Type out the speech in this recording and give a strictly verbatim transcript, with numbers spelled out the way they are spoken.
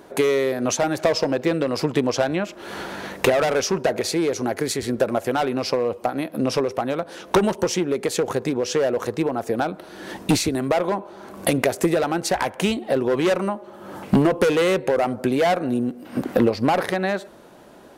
que nos han estado sometiendo en los últimos años, que ahora resulta que sí, es una crisis internacional y no solo, España, no solo española, ¿cómo es posible que ese objetivo sea el objetivo nacional y sin embargo en Castilla-La Mancha aquí el gobierno no pelee por ampliar ni los márgenes?